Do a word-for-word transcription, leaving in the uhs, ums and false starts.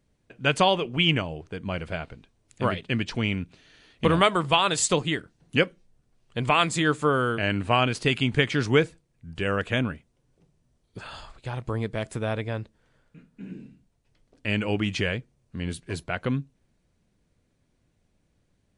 That's all that we know that might have happened. In right. Be- in between. But know. remember, Vaughn is still here. Yep. And Vaughn's here for... And Vaughn is taking pictures with Derrick Henry. We got to bring it back to that again. And O B J. I mean, is, is Beckham...